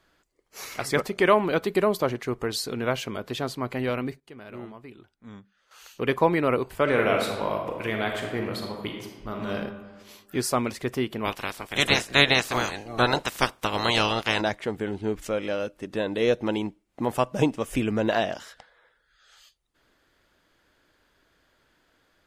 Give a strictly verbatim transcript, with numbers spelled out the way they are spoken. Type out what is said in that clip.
Alltså jag tycker om, jag tycker om Starship Troopers-universumet. Det känns som man kan göra mycket med det mm. om man vill. Mm. Och det kom ju några uppföljare där som var rena actionfilmer som var skit. Men mm. eh, just samhällskritiken och allt det här som finns. Det är det, det, är det som man inte fattar om man gör en ren actionfilm som uppföljare till den. Det är att man, in, man fattar inte vad filmen är.